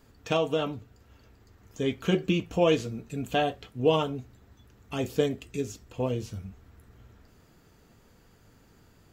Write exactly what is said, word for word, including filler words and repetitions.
tell them they could be poison. In fact, one, I think, is poison.